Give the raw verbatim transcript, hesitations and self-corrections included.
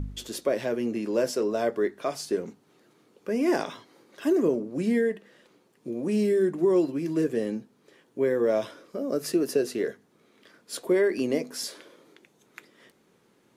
despite having the less elaborate costume. But yeah, kind of a weird, weird world we live in where, uh, well, let's see what it says here. Square Enix